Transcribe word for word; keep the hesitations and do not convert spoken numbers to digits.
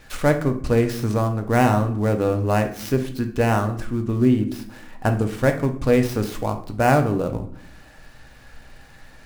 Freckled places on the ground where the light sifted down through the leaves, and the freckled places swapped about a little.